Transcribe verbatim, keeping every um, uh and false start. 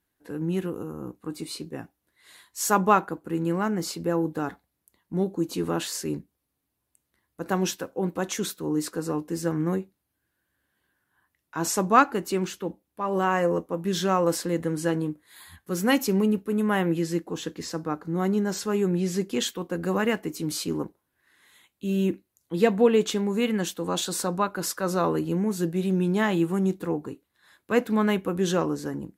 мир против себя. Собака приняла на себя удар. Мог уйти ваш сын. Потому что он почувствовал и сказал: ты за мной. А собака тем, что полаяла, побежала следом за ним. Вы знаете, мы не понимаем язык кошек и собак, но они на своем языке что-то говорят этим силам. И я более чем уверена, что ваша собака сказала ему: забери меня, его не трогай. Поэтому она и побежала за ним.